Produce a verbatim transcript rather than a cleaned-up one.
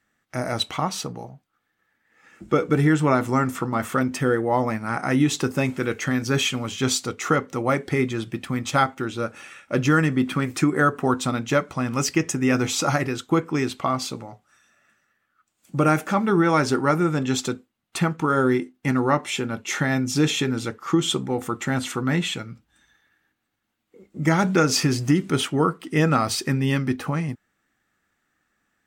as possible. But but here's what I've learned from my friend Terry Walling. I, I used to think that a transition was just a trip, the white pages between chapters, a, a journey between two airports on a jet plane. Let's get to the other side as quickly as possible. But I've come to realize that rather than just a temporary interruption, a transition is a crucible for transformation. God does his deepest work in us in the in-between.